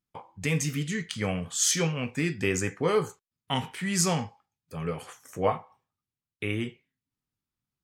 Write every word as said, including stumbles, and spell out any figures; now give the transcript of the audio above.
d'individus qui ont surmonté des épreuves en puisant dans leur foi et